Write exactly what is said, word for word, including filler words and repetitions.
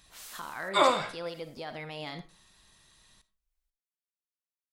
ejaculated the other man.